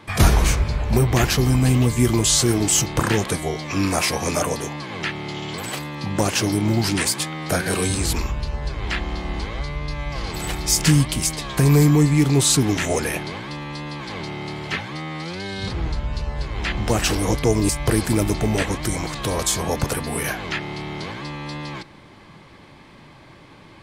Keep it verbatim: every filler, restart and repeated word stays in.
Також ми бачили неймовірну силу супротиву нашого народу. Бачили мужність та героїзм, стійкість та й неймовірну силу волі. Бачили готовність прийти на допомогу тим, хто цього потребує.